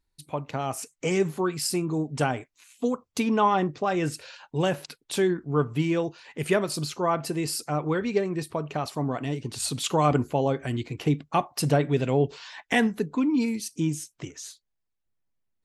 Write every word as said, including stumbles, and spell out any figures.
podcasts every single day. forty-nine players left to reveal. If you haven't subscribed to this, uh, wherever you're getting this podcast from right now, you can just subscribe and follow, and you can keep up to date with it all. And the good news is this.